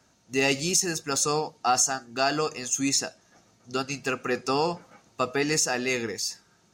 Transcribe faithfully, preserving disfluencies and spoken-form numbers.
De allí se desplazó a San Galo en Suiza, donde interpretó papeles alegres.